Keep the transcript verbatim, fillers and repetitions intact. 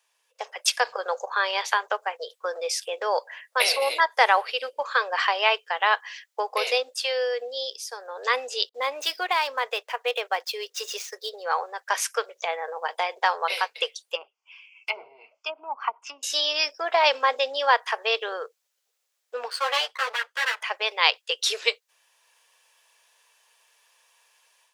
なんか近くのご飯屋さんとかに行くんですけど、まあ、そうなったらお昼ご飯が早いから、こう午前中にその何時何時ぐらいまで食べればじゅういちじ過ぎにはお腹すくみたいなのがだんだん分かってきて、でもはちじぐらいまでには食べる、もうそれ以降だったら食べないって決め